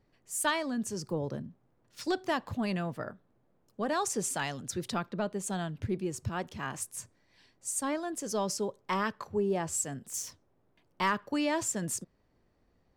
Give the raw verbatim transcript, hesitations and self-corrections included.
Silence is golden. Flip that coin over. What else is silence? We've talked about this on, on previous podcasts. Silence is also acquiescence. Acquiescence